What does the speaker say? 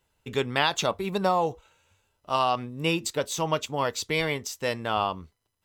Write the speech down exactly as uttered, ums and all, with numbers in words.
a good matchup, even though um, Nate's got so much more experience than um,